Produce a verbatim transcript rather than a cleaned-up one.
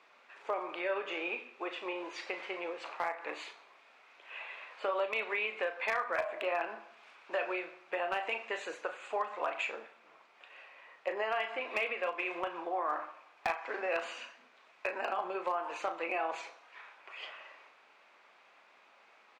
from Gyoji, which means continuous practice. So let me read the paragraph again that we've been, I think this is the fourth lecture. And then I think maybe there'll be one more after this, and then I'll move on to something else.